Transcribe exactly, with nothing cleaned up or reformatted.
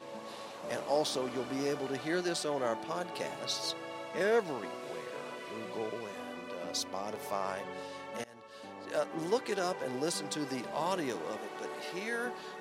And also, you'll be able to hear this on our podcasts everywhere, Google and uh, Spotify. And uh, look it up and listen to the audio of it. But here